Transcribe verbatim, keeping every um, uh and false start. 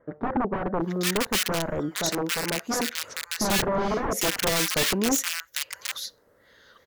cualquier lugar del mundo se pueda revisar la información. Siempre obra de que sea fake news.